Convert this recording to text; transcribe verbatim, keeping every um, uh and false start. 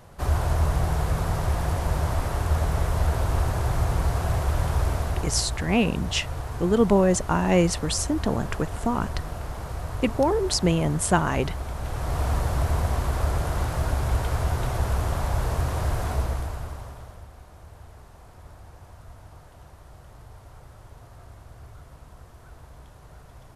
Is strange. The little boy's eyes were scintillant with thought. It warms me inside.